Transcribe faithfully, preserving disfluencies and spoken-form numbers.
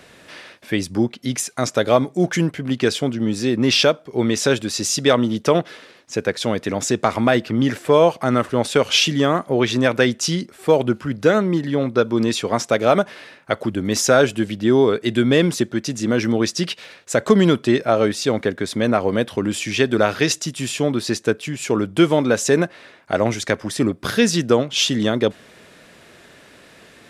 Facebook, X, Instagram, aucune publication du musée n'échappe au message de ces cybermilitants. Cette action a été lancée par Mike Milford, un influenceur chilien originaire d'Haïti, fort de plus d'un million d'abonnés sur Instagram. À coups de messages, de vidéos et de mèmes, ces petites images humoristiques, sa communauté a réussi en quelques semaines à remettre le sujet de la restitution de ces statues sur le devant de la scène, allant jusqu'à pousser le président chilien Gabriel